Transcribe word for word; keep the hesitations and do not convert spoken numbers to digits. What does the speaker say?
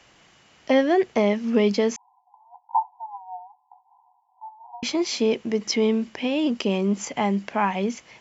Even if wages relationship between pay gains and price